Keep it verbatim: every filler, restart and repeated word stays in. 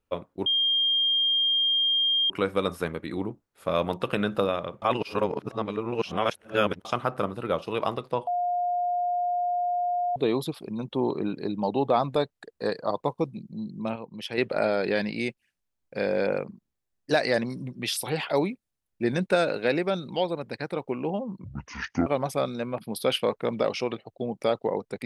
work life balance زي ما بيقولوا. فمنطقي ان انت تعالج الشرب وتتنمى للغة عشان حتى لما ترجع الشغل يبقى عندك طاقه. ده يوسف ان انتوا ال- الموضوع ده عندك، آه، اعتقد ما مش هيبقى يعني ايه، آه، لا يعني م- مش صحيح قوي. لان انت غالبا معظم الدكاتره كلهم بتشتغل مثلا لما في مستشفى او الكلام ده، او شغل الحكومي بتاعك او التكليف